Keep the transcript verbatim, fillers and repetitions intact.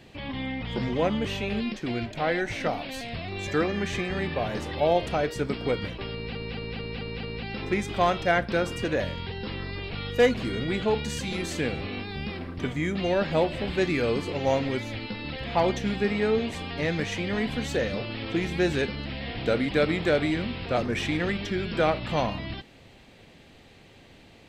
From one machine to entire shops, Sterling Machinery buys all types of equipment. Please contact us today. Thank you, and we hope to see you soon. To view more helpful videos along with how-to videos and machinery for sale, please visit w w w dot machinery tube dot com.